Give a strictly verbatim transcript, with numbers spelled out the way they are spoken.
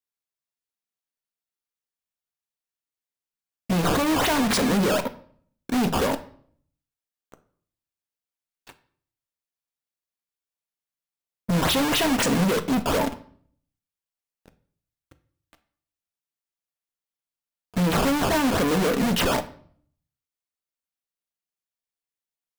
你身上怎么有一种你身上怎么有一种你身上怎么有一种